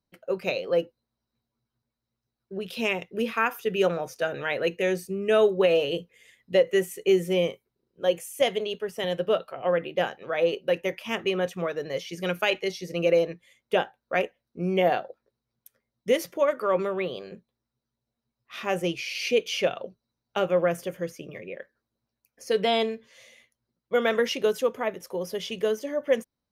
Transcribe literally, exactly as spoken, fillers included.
okay, like, we can't we have to be almost done, right? Like, there's no way that this isn't, like, seventy percent of the book already done, right? Like, there can't be much more than this. She's gonna fight this, she's gonna get in, done, right? No. This poor girl, Maureen, has a shit show of a rest of her senior year. So then, remember, she goes to a private school, so she goes to her principal